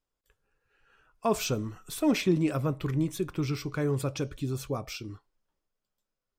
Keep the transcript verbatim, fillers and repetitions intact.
Owszem, są silni awanturnicy, którzy szukają zaczepki ze słabszym.